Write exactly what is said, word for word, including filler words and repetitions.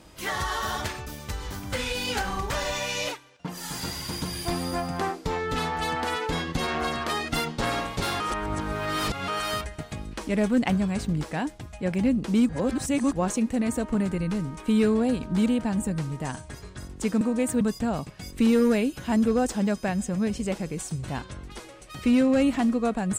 여러분 안녕하십니까? 여기는 미국 세국 워싱턴에서 보내드리는 브이오에이 미리 방송입니다. 지금 국에서부터 브이오에이 한국어 저녁 방송을 시작하겠습니다. 브이오에이 한국어 방송